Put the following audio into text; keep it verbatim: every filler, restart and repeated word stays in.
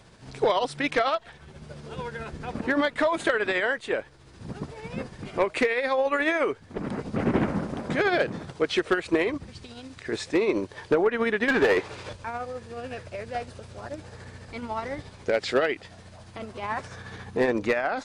Well, speak up. Well, we're gonna help. You're my co-star today, aren't you? Okay. Okay, how old are you? Good. What's your first name? Christine. Christine. Now, what are we to do today? Uh, we're filling up airbags with water and water. That's right. And gas. And gas.